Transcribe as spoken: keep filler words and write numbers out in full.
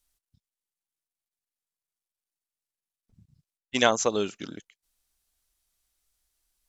Finansal özgürlük.